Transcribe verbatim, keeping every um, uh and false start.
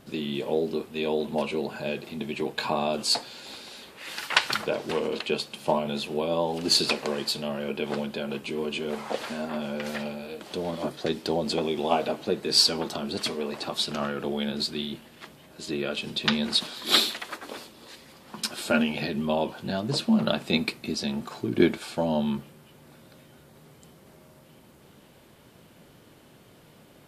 The old the old module had individual cards that were just fine as well. This is a great scenario. Devil went down to Georgia. Uh, Dawn. I played Dawn's Early Light. I played this several times. It's a really tough scenario to win as the as the Argentinians. Fanning Head Mob. Now this one I think is included from